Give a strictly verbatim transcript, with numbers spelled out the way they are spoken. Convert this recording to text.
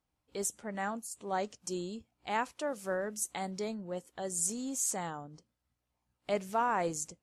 is pronounced like D after verbs ending with a Z sound. Advised